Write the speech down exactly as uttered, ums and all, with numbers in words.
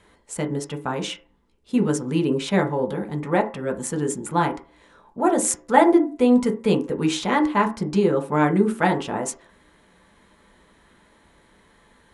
said Mister Fyshe. He was a leading shareholder and director of the Citizens' Light. "What a splendid thing to think that we shan't have to deal for our new franchise